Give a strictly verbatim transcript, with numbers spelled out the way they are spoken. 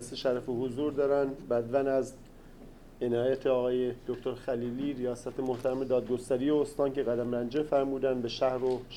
شرف و حضور دارن بدون از عنایت آقای دکتر خلیلی ریاست محترم دادگستری استان که قدم رنجه فرمودن به شهر و